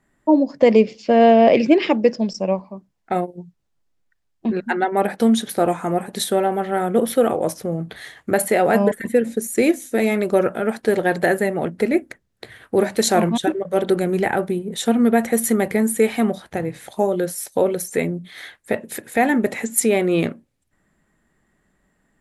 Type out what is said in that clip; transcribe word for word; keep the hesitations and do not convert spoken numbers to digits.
هو مختلف، آه، الاتنين حبيتهم صراحة. او لا، انا ما رحتهمش بصراحه، ما رحتش ولا مره الاقصر او اسوان. بس اوقات اه. بسافر في الصيف يعني، جر... رحت الغردقه زي ما قلت لك، ورحت شرم. اها. شرم برضو جميله قوي. شرم بقى تحسي مكان سياحي مختلف خالص خالص يعني. ف... ف- فعلا بتحسي يعني